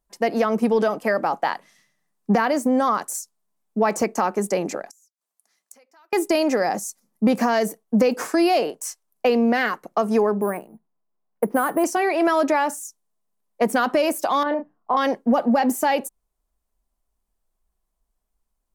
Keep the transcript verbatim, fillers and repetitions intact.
that young people don't care about that. That is not why TikTok is dangerous. TikTok is dangerous because they create a map of your brain. It's not based on your email address. It's not based on, on what websites